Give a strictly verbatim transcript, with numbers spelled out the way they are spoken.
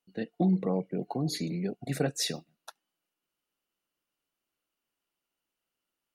un proprio consiglio di frazione.